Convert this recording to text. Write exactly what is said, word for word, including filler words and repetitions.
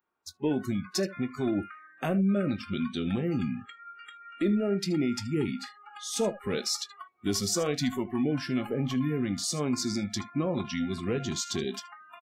both in technical and management domain. In nineteen eighty-eight, SOPREST, the Society for Promotion of Engineering, Sciences and Technology, was registered.